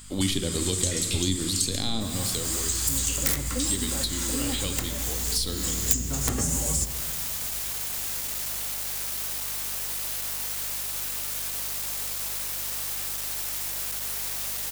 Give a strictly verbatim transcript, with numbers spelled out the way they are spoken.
we should ever look at as believers and say, I don't know if they're worth giving to, or helping, or serving.